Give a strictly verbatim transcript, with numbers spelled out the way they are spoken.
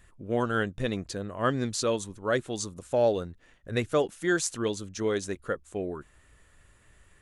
Warner and Pennington armed themselves with rifles of the fallen, and they felt fierce thrills of joy as they crept forward.